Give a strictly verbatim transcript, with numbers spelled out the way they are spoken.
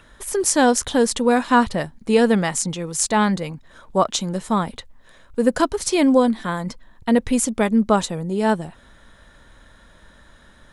placed themselves close to where Hatta, the other messenger, was standing, watching the fight, with a cup of tea in one hand and a piece of bread and butter in the other.